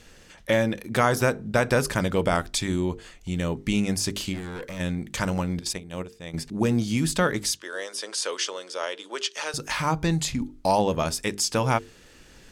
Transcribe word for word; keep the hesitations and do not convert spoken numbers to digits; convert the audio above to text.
And guys, that, that does kind of go back to, you know, being insecure and kind of wanting to say no to things. When you start experiencing social anxiety, which has happened to all of us, it still happens.